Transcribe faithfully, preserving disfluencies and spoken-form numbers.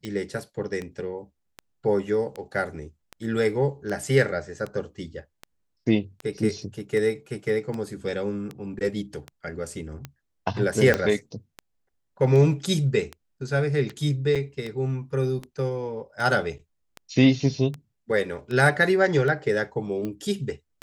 y le echas por dentro pollo o carne y luego la cierras esa tortilla, Sí, que, sí, que, sí. que quede, que quede como si fuera un, un dedito, algo así, ¿no? Y Ah, la cierras, perfecto. como un kibbe. ¿Tú sabes el kibbe, que es un producto árabe? Sí, sí, sí. Bueno, la caribañola queda como un kibbe.